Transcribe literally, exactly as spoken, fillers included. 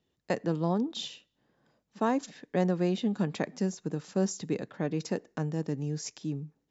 At the launch, five renovation contractors were the first to be accredited under the new scheme